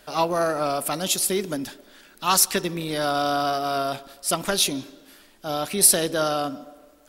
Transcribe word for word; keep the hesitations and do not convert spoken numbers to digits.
Our uh, financial statement asked me uh, some question. Uh, he said, uh,